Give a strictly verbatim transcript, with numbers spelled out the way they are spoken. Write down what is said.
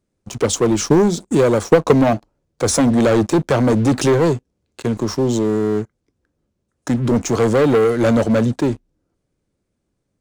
tu perçois les choses et à la fois comment ta singularité permet d'éclairer quelque chose euh, que, dont tu révèles euh, la normalité.